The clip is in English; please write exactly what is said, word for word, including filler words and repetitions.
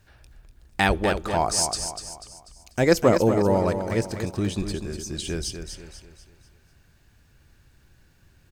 At what, At what cost? cost? I guess my overall, like, I guess the conclusion to this is just